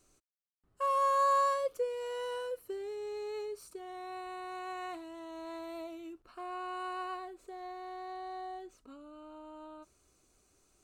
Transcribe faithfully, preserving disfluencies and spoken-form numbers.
Adieu this day passes by.